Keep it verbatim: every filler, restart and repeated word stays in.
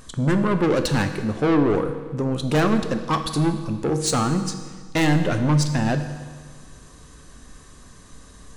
memorable attack in the whole war, the most gallant and obstinate on both sides, and, I must add,